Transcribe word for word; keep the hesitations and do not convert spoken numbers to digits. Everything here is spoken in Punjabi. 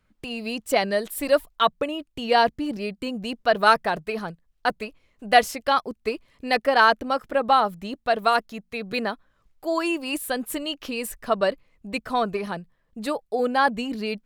ਟੀ.ਵੀ. ਚੈਨਲ ਸਿਰਫ਼ ਆਪਣੀ ਟੀ ਆਰ ਪੀ ਰੇਟਿੰਗ ਦੀ ਪਰਵਾਹ ਕਰਦੇ ਹਨ ਅਤੇ ਦਰਸ਼ਕਾਂ ਉੱਤੇ ਨਕਾਰਾਤਮਕ ਪ੍ਰਭਾਵ ਦੀ ਪਰਵਾਹ ਕੀਤੇ ਬਿਨਾਂ ਕੋਈ ਵੀ ਸਨਸਨੀਖੇਜ਼ ਖ਼ਬਰ ਦਿਖਾਉਂਦੇ ਹਨ ਜੋ ਉਨ੍ਹਾਂ ਦੀ ਰੇਟਿੰਗ